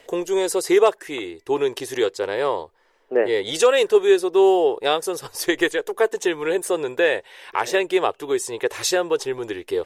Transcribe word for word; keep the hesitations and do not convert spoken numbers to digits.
공중에서 세 바퀴 도는 기술이었잖아요. 네. 예, 이전의 인터뷰에서도 양학선 선수에게 제가 똑같은 질문을 했었는데 아시안 게임 앞두고 있으니까 다시 한번 질문 드릴게요.